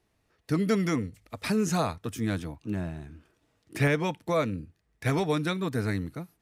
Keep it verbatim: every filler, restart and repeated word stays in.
등등등. 아, 판사 또 중요하죠. 네. 대법관, 대법원장도 대상입니까?